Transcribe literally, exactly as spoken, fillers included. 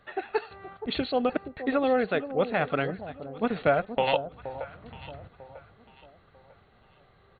He's just on the he's on the road. He's like, what's happening? What is that? Oh.